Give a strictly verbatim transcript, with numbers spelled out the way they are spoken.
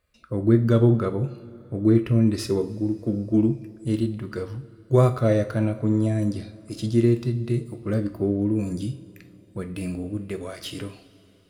ogw'eggabogabo ogwetondese waggulu ku ggulu eriddugavu gwakaayakana ku nnyanja ekigireetedde okulabika obulungi wadde ng'obudde bwa kiro.